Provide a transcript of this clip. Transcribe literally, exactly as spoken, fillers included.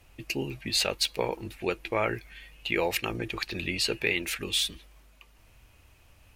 Mittel wie Satzbau und Wortwahl die Aufnahme durch den Leser beeinflussen.